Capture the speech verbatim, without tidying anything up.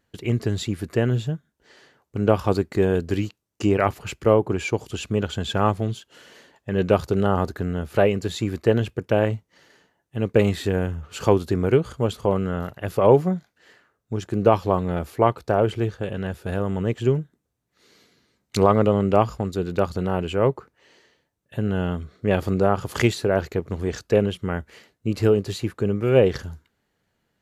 Het intensieve tennissen. Op een dag had ik uh, drie keer afgesproken, dus 's ochtends, 's middags en 's avonds. En de dag daarna had ik een uh, vrij intensieve tennispartij. En opeens uh, schoot het in mijn rug, was het gewoon uh, even over. Moest ik een dag lang uh, vlak thuis liggen en even helemaal niks doen. Langer dan een dag, want uh, de dag daarna dus ook. En uh, ja, vandaag of gisteren eigenlijk heb ik nog weer getennist, maar niet heel intensief kunnen bewegen.